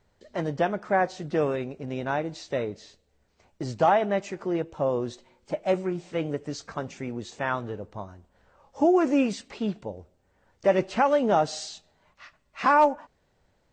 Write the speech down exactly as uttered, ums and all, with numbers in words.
and the Democrats are doing in the United States is diametrically opposed to everything that this country was founded upon. Who are these people that are telling us how